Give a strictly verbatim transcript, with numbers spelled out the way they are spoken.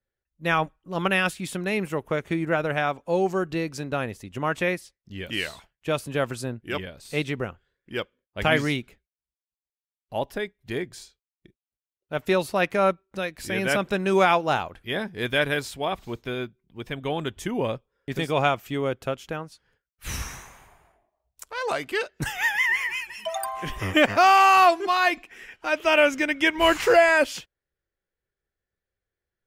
Now, I'm going to ask you some names real quick. Who you'd rather have over Diggs in Dynasty? Jamar Chase? Yes. Yeah. Justin Jefferson? Yep. Yes. A J Brown? Yep. Like Tyreek? I'll take Diggs. That feels like uh like saying yeah, that, something new out loud. Yeah, that has swapped with the with him going to Tua. You think he'll have fewer touchdowns? I like it. Oh, Mike! I thought I was going to get more trash.